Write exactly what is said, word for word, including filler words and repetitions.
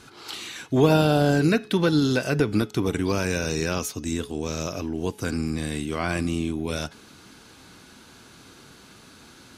ونكتب الأدب، نكتب الرواية يا صديق، والوطن يعاني و